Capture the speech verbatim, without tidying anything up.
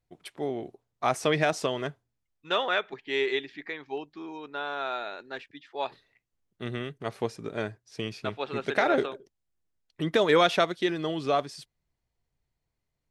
Tipo, ação e reação, né? Não é, porque ele fica envolto na, na Speed Force, Uhum, a força da... É, sim, na sim. força da Cara, aceleração. então, eu achava que ele não usava esses